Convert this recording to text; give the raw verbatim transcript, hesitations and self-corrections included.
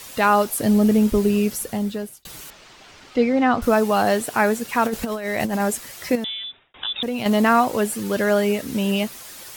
doubts and limiting beliefs and just figuring out who I was. I was a caterpillar and then I was a cocoon. Putting in and out was literally me